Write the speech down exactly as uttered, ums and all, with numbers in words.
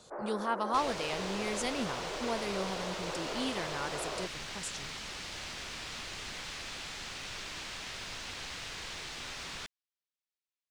You'll have a holiday on New Year's anyhow. Whether you'll have anything to eat or not is a different question.